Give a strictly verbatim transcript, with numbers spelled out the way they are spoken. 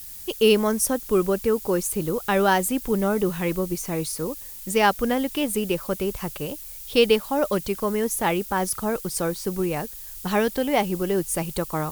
এই মঞ্চত পূৰ্বতেও কৈছিলোঁ আৰু আজি পুনৰ দোহাৰিব বিচাৰিছোঁ যে আপোনালোকে যি দেশতেই থাকে, সেই দেশৰ অতিকমেও চাৰি পাঁচঘৰ ওচৰ চুবুৰীয়াক ভাৰতলৈ আহিবলৈ উৎসাহিত কৰক।